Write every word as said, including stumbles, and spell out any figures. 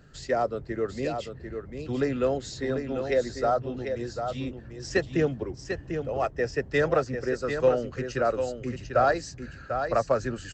anunciado anteriormente, anteriormente do leilão sendo leilão realizado sendo no mês de no mês setembro. De setembro. Então, até setembro, então, as empresas setembro, vão as empresas retirar os editais, editais para fazer os